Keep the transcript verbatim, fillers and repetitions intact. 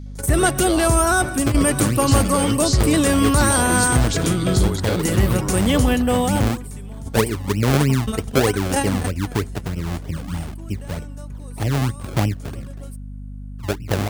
Sema twende wapi nimetupa magongo kilema. Dereva kwenye mwendo wa But the morning before the weekend, when you first happened the weekend at night, he said, I am confident that the